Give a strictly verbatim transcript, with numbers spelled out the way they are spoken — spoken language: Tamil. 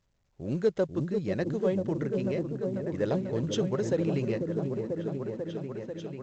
உங்க தப்புக்கு எனக்கு ஃபைன் போட்டிருக்கீங்க. இதெல்லாம் கொஞ்சம் கூட சரியில்லைங்க.